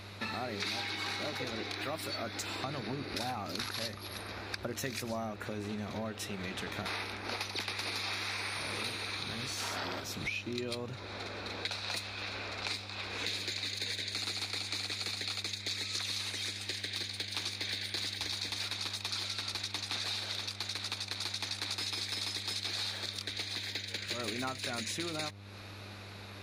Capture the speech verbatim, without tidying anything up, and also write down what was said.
Alright, okay, but it drops a ton of loot. Wow, okay. But it takes a while because, you know, our teammates are kind of... Right, nice. I got some shield. Alright, we knocked down two of them.